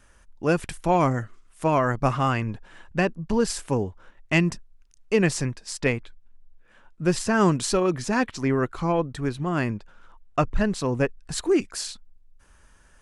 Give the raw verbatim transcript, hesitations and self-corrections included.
left far, far behind that blissful and innocent state. The sound so exactly recalled to his mind a pencil that squeaks.